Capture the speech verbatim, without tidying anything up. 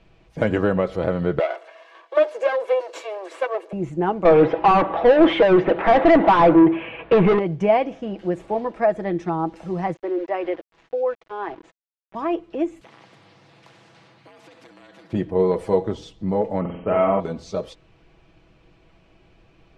Thank you very much for having me back. Let's delve into some of these numbers. Our poll shows that President Biden is in a dead heat with former President Trump, who has been indicted four times. Why is that? People are focused more on style than substance.